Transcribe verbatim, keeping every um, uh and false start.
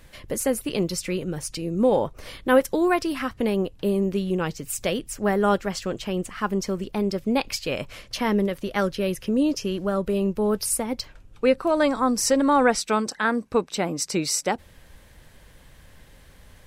but says the industry must do more. Now, it's already happening in the United States, where large restaurant chains have until the end of next year. Chairman of the L G A's Community Wellbeing Board said, "We are calling on cinema, restaurant and pub chains to step